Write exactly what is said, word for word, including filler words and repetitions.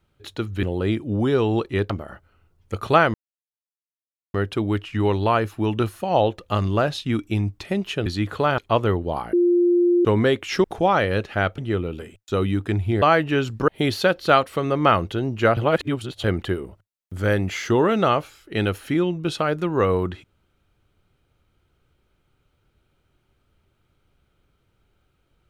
divinely will it clamor, the clamor to which your life will default unless you intentionally clamor otherwise. So make sure quiet happen regularly, so you can hear Elijah's breath. He sets out from the mountain just like he uses him to. Then, sure enough, in a field beside the road,